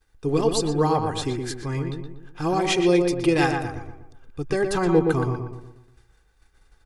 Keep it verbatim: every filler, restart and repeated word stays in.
"The whelps and robbers," he exclaimed. "How I should like to get at them! But their time will come."